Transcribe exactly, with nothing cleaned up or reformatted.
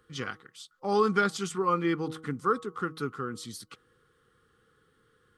hijackers. All investors were unable to convert their cryptocurrencies to